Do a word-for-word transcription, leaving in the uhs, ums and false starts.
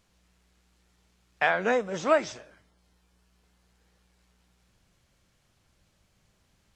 Her name is Lisa.